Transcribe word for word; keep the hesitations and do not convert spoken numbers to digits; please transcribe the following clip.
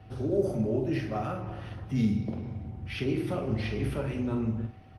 Hochmodisch war, die Schäfer und Schäferinnen